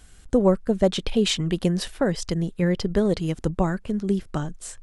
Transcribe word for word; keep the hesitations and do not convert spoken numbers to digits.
The work of vegetation begins first in the irritability of the bark and leaf buds.